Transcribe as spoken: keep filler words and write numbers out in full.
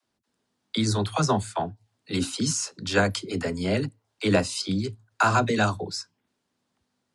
Ils ont trois enfants, les fils Jack et Daniel et la fille Arabella Rose.